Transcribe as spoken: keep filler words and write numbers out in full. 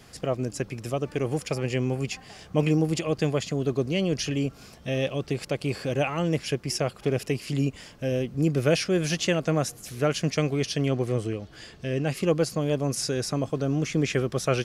sprawny C P I K dwa, dopiero wówczas będziemy mówić, mogli mówić o tym właśnie udogodnieniu, czyli o tych takich realnych przepisach, które w tej chwili niby weszły w życie, natomiast w dalszym ciągu jeszcze nie obowiązują. Na chwilę obecną jadąc samochodem musimy się wyposażyć